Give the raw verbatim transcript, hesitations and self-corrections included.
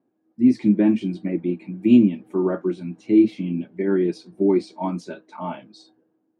These conventions may be convenient for representing various voice onset times.